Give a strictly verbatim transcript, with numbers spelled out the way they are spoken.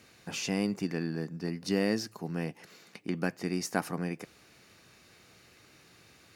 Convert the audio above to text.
nascenti del, del jazz, come il batterista afroamericano